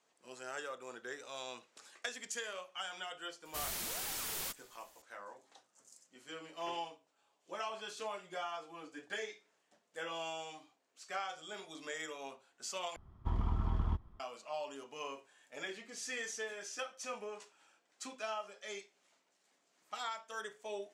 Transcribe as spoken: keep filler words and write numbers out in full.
You know what I'm saying? How y'all doing today? Um, as you can tell, I am now dressed in my hip-hop apparel. You feel me? Um, what I was just showing you guys was the date that um Sky's the Limit was made, or the song was all the above. And as you can see, it says September two thousand eight, five thirty-four